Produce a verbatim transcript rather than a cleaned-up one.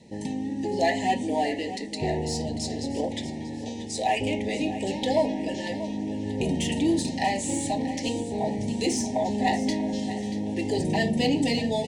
because I had no identity. I was so-and-so's daughter. So I get very perturbed when I'm introduced as something or this or that, because I'm very, very more